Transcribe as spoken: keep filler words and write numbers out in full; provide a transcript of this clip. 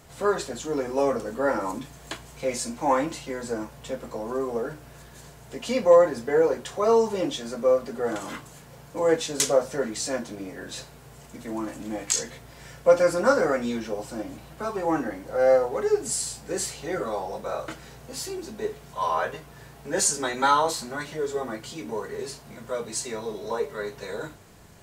First, it's really low to the ground. Case in point, here's a typical ruler. The keyboard is barely twelve inches above the ground, which is about thirty centimeters, if you want it in metric. But there's another unusual thing. You're probably wondering, uh, what is this here all about? This seems a bit odd. And this is my mouse, and right here is where my keyboard is. You can probably see a little light right there.